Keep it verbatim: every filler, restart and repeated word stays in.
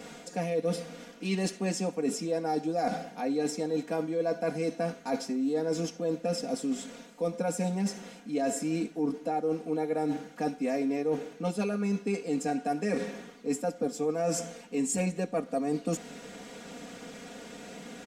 cajeros y después se ofrecían a ayudar. Ahí hacían el cambio de la tarjeta, accedían a sus cuentas, a sus contraseñas y así hurtaron una gran cantidad de dinero, no solamente en Santander. Estas personas en seis departamentos